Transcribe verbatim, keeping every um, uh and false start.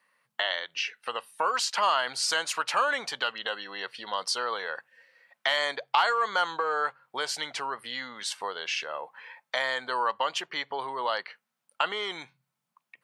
Edge for the first time since returning to W W E a few months earlier. And I remember listening to reviews for this show, and there were a bunch of people who were like, I mean,